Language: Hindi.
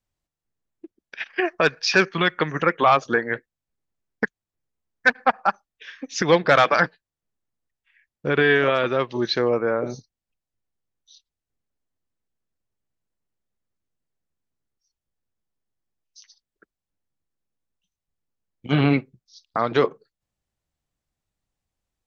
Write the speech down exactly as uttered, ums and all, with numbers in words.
अच्छे तूने कंप्यूटर क्लास लेंगे। शुभम करा था। अरे आजा पूछो मत यार। हम्म हम्म। हाँ जो